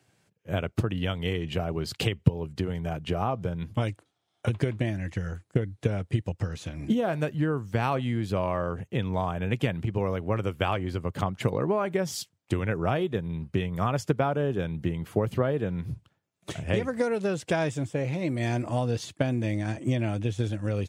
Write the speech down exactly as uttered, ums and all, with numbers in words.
at a pretty young age, I was capable of doing that job. And like a good manager, good uh, people person. Yeah, and that your values are in line. And again, people are like, what are the values of a comptroller? Well, I guess doing it right and being honest about it and being forthright. And uh, hey. You ever go to those guys and say, hey, man, all this spending, I, you know, this isn't really